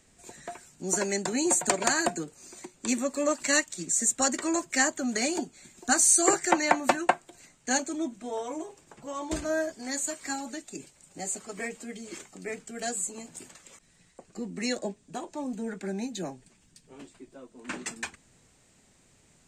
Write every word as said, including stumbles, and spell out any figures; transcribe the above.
uns amendoins torrados e vou colocar aqui. Vocês podem colocar também paçoca mesmo, viu? Tanto no bolo como na, nessa calda aqui, nessa cobertura, coberturazinha aqui. Cobriu. Oh, dá o pão duro pra mim, John. Onde que tá o pão duro?